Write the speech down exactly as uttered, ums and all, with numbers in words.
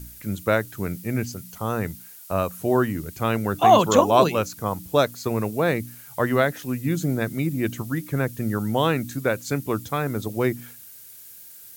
back to an innocent time uh, for you, a time where things oh, were totally. a lot less complex. So in a way, are you actually using that media to reconnect in your mind to that simpler time as a way